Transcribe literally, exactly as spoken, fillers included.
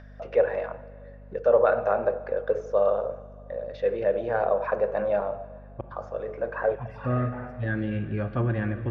افتكرها يعني. يا ترى بقى انت عندك قصة شبيهة بيها او حاجة تانية حصلت لك حابب حصل تحكيها؟ حصل يعني يعتبر يعني